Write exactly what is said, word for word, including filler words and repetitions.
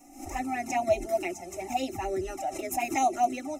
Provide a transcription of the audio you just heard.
他突然将微博改成全黑，发文要转变赛道，告别莫